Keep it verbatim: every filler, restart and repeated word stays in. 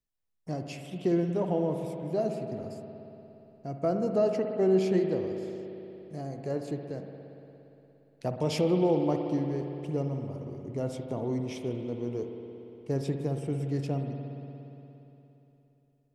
Yani çiftlik evinde home office güzel fikir aslında. Ya bende daha çok böyle şey de var. Yani gerçekten ya başarılı olmak gibi bir planım var. Böyle. Gerçekten oyun işlerinde böyle gerçekten sözü geçen bir